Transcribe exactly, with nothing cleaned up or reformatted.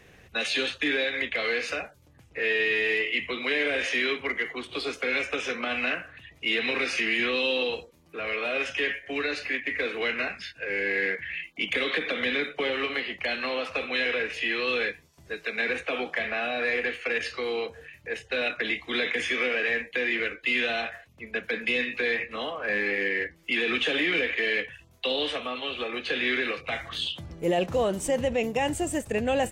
nació esta idea en mi cabeza eh, y pues muy agradecido porque justo se estrena esta semana y hemos recibido, la verdad es que puras críticas buenas eh, y creo que también el pueblo mexicano va a estar muy agradecido de, de tener esta bocanada de aire fresco, esta película que es irreverente, divertida, independiente, ¿no? Eh, y de lucha libre, que todos amamos la lucha libre y los tacos. El Halcón, Sed de Venganza, se estrenó la